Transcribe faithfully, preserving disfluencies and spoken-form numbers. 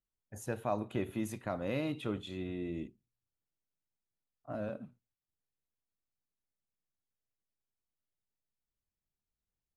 Você fala o quê? Fisicamente ou de. Ah, é?